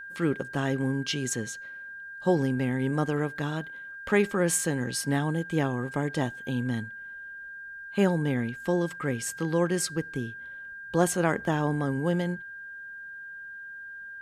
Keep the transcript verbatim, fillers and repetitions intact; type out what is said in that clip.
fruit of thy womb, Jesus. Holy Mary, Mother of God, pray for us sinners, now and at the hour of our death. Amen. Hail Mary, full of grace, the Lord is with thee. Blessed art thou among women,